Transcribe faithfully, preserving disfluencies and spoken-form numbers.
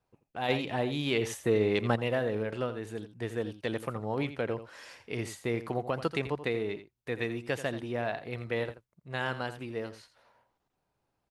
Hay, hay este, manera de verlo desde el, desde el teléfono móvil, pero este, como cuánto tiempo te, te dedicas al día en ver nada más videos.